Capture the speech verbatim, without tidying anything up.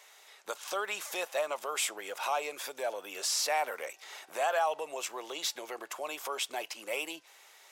The thirty-fifth anniversary of High Infidelity is Saturday. That album was released November twenty-first, nineteen eighty.